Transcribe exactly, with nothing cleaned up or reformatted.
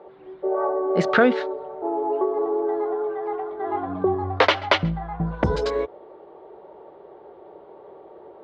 It's proof.